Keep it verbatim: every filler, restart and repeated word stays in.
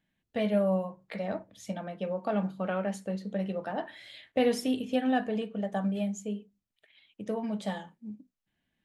Pero creo, si no me equivoco, a lo mejor ahora estoy súper equivocada, pero sí, hicieron la película también, sí, y tuvo mucha